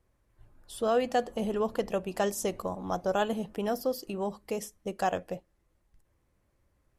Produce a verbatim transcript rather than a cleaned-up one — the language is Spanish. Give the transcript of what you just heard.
Su hábitat es el bosque tropical seco, matorrales espinosos y bosques de carpe.